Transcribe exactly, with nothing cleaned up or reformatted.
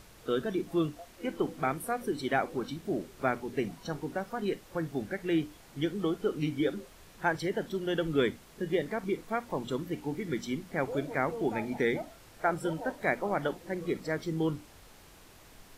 tới các địa phương tiếp tục bám sát sự chỉ đạo của chính phủ và của tỉnh trong công tác phát hiện, khoanh vùng cách ly những đối tượng nghi nhiễm, hạn chế tập trung nơi đông người, thực hiện các biện pháp phòng chống dịch Covid mười chín theo khuyến cáo của ngành y tế, tạm dừng tất cả các hoạt động thanh kiểm tra chuyên môn,